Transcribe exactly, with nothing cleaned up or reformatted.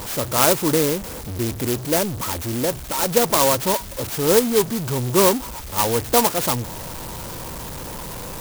सकाळफुडें बेकरेंतल्यान भाजिल्ल्या ताज्या पावाचो अथंय येवपी घमघम आवडटा म्हाका सामको.